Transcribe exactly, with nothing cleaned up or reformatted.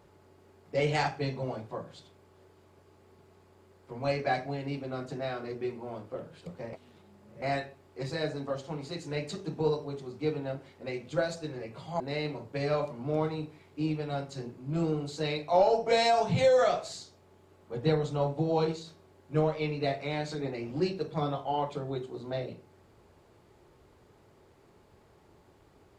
They have been going first. From way back when, even unto now, they've been going first, okay? And it says in verse twenty-six, and they took the bullock which was given them, and they dressed it, and they called the name of Baal from morning even unto noon, saying, O Baal, hear us. But there was no voice, nor any that answered, and they leaped upon the altar which was made.